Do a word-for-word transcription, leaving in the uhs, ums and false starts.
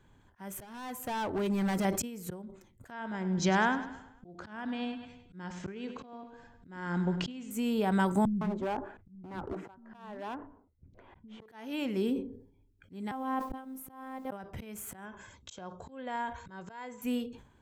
hasa hasa wenye matatizo kama njaa, ukame, mafuriko, maambukizi ya magonjwa na ufakara. Shirika hili linawapa msaada wa pesa, chakula, mavazi